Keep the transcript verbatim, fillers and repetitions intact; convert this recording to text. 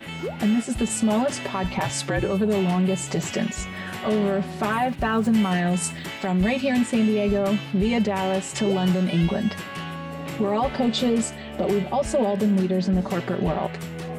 And this is the smallest podcast spread over the longest distance, over five thousand miles from right here in San Diego via Dallas to London, England. We're all coaches, but we've also all been leaders in the corporate world.